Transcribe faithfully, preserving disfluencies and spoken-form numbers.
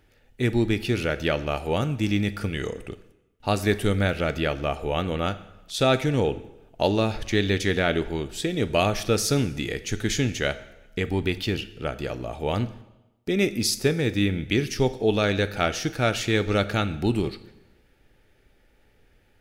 Ebu Bekir radıyallahu an dilini kınıyordu. Hazreti Ömer radıyallahu an ona "Sakin ol, Allah Celle Celaluhu seni bağışlasın" diye çıkışınca Ebu Bekir radıyallahu an "Beni istemediğim birçok olayla karşı karşıya bırakan budur.